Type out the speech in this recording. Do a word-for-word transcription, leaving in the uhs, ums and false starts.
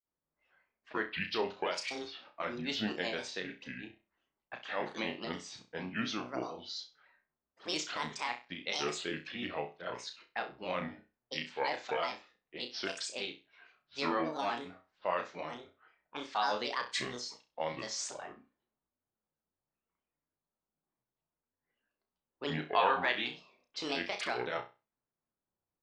For detailed questions on using A S A P, account maintenance, and user roles, please contact the A S A P Help Desk at one eight five five, eight six eight, zero one five one and follow the options on this slide. When you are ready to make a code,